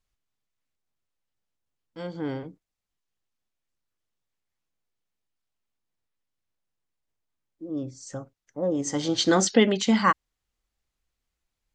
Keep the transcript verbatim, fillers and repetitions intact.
Uhum. Isso. É isso. A gente não se permite errar.